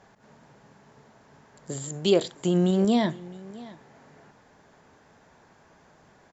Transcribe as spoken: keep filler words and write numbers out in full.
сбер ты меня